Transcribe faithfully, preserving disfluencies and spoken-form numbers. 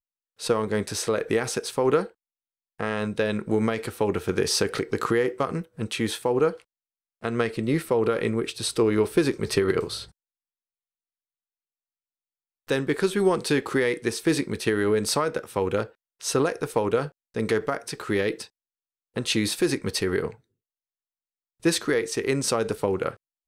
So I'm going to select the assets folder, and then we'll make a folder for this. So click the create button and choose folder, and make a new folder in which to store your physics materials. Then because we want to create this physics material inside that folder, select the folder, then go back to create and choose physics material. This creates it inside the folder.